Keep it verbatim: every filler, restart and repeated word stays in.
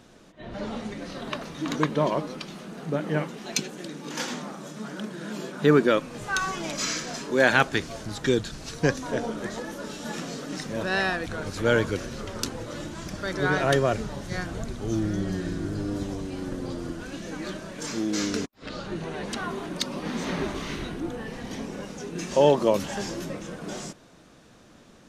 A bit dark, but yeah. Here we go. We are happy. It's good. Yeah. Very good. It's very good. Very good. Aivar. Yeah. Ooh. Ooh. Oh God.